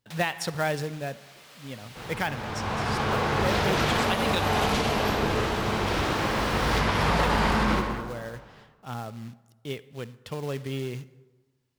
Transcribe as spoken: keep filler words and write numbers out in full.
that surprising that, you know, it kind of makes sense. I think it, where um, it would totally be